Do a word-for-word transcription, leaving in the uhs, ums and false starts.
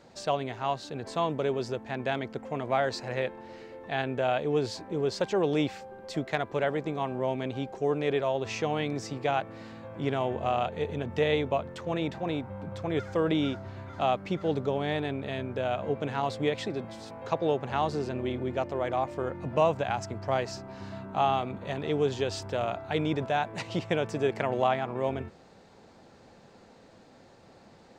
selling a house in its own, but it was the pandemic, the coronavirus had hit, and uh, it was it was such a relief to kind of put everything on Roman. He coordinated all the showings. He got, you know, uh, in a day about twenty, twenty, twenty or thirty uh, people to go in and, and uh, open house. We actually did a couple open houses, and we, we got the right offer above the asking price. Um, and it was just, uh, I needed that, you know, to, to kind of rely on Roman.